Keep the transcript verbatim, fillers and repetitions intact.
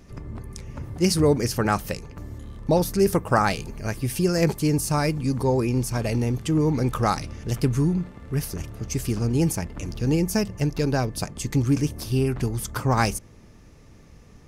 This room is for nothing. Mostly for crying. Like you feel empty inside, you go inside an empty room and cry. Let the room reflect what you feel on the inside. Empty on the inside, empty on the outside. So you can really hear those cries.